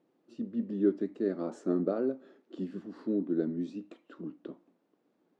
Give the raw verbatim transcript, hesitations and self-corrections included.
Petits bibliothécaires à cymbales qui vous font de la musique tout le temps.